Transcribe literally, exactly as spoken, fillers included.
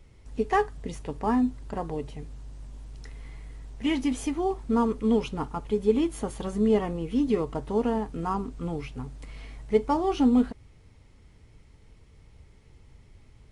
Итак, приступаем к работе. Прежде всего, нам нужно определиться с размерами видео, которое нам нужно. Предположим, мы